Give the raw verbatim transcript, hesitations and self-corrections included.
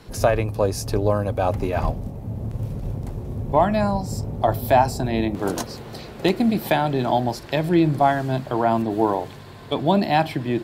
Exciting place to learn about the owl. Barn owls are fascinating birds. They can be found in almost every environment around the world, but one attribute